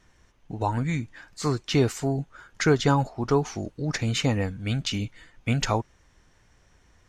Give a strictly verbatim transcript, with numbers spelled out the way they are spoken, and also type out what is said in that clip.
王玉，字介夫，浙江湖州府乌程县人，民籍，明朝。